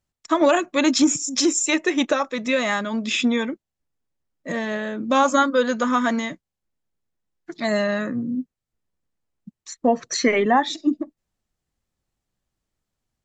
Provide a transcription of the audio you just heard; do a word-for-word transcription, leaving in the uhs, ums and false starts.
Tam olarak böyle cins, cinsiyete hitap ediyor yani onu düşünüyorum. Ee, bazen böyle daha hani e, soft şeyler.